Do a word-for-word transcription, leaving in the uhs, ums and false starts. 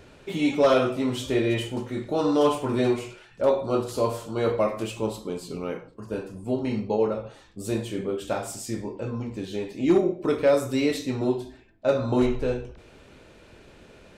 Aqui, claro, tínhamos de ter este, porque quando nós perdemos é o comando que sofre a maior parte das consequências, não é? Portanto, vou-me embora. duzentos V-Bucks está acessível a muita gente. E eu, por acaso, dei este emote a muita